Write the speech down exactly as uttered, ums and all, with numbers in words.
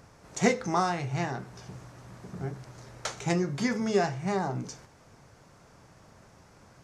take my hand. Right? Can you give me a hand?